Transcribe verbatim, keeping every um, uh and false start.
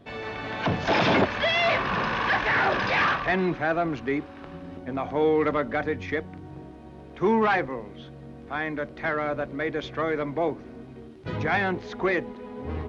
Steve! Look out! Yeah! Ten fathoms deep, in the hold of a gutted ship, two rivals find a terror that may destroy them both. The giant squid,